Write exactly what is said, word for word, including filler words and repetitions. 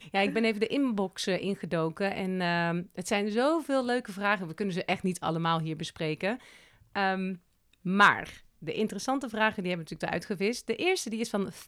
Ja, ik ben even de inbox uh, ingedoken en uh, het zijn zoveel leuke vragen. We kunnen ze echt niet allemaal hier bespreken. Um, maar de interessante vragen, die hebben we natuurlijk eruit gevist. De eerste die is van